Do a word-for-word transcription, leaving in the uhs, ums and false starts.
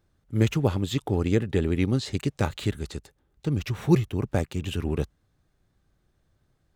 مےٚ چھ وہَم ز کورئیر ڈلیوری منٛز ہیٚکہ تاخیر گژھتھ، تہٕ مےٚ چھ فوری طور پیکج ضرورت۔